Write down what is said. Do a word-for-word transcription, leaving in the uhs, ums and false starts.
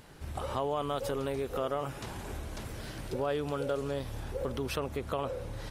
हवा न चलने के कारण वायुमंडल में प्रदूषण के कण